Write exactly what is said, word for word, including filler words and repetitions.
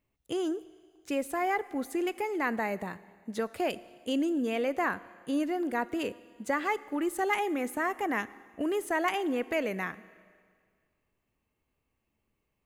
ᱤᱧ ᱪᱮᱥᱟᱭᱟᱨ ᱯᱩᱥᱤ ᱞᱮᱠᱟᱧ ᱞᱟᱸᱫᱟᱭᱮᱫᱟ ᱡᱚᱠᱷᱮᱡ ᱤᱧᱤᱧ ᱧᱮᱞ ᱮᱫᱟ ᱤᱧᱨᱮᱱ ᱜᱟᱛᱮ ᱡᱟᱦᱟᱸᱭ ᱠᱩᱲᱤ ᱥᱟᱞᱟᱜ ᱮ ᱢᱮᱥᱟ ᱟᱠᱟᱱᱟ ᱩᱱᱤ ᱥᱟᱞᱟᱜ ᱮ ᱧᱮᱯᱮᱞ ᱮᱱᱟ ᱾